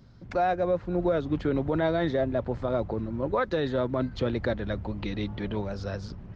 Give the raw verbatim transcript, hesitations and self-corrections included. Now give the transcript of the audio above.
Uqaka bafuna ukwazi ukuthi wena ubona kanjani lapho ufaka khona uma kodwa nje abantu thwala ikhadi lakho ngere idwe lokazazi